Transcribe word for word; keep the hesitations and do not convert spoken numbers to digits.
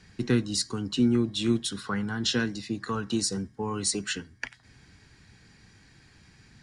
Later discontinued due to financial difficulties and poor reception.